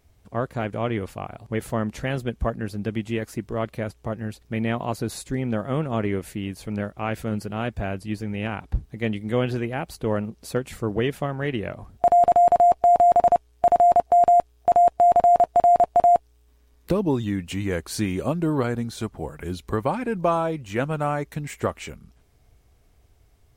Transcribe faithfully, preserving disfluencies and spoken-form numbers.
archived audio file. Waveform transmit partners and W G X C broadcast partners may now also stream their own audio feeds from their iPhones and iPads using the app. Again, you can go into the App Store and search for Waveform Radio. W G X C underwriting support is provided by Gemini Construction.